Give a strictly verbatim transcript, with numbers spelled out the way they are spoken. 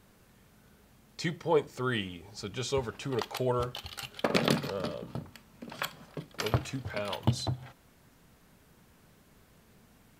two point three, so just over two and a quarter, um, over two pounds.